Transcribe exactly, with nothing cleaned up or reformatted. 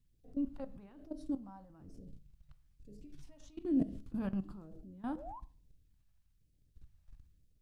und verwehrt das normalerweise. Es gibt verschiedene Höllenkarten, ja.